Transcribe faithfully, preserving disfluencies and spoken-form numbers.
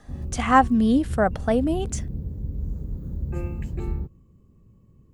To have me for a playmate?